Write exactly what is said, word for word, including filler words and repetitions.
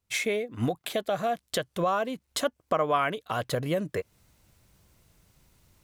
देशे मुख्यतः चत्वारि छत्पर्वाणि आचर्यन्ते।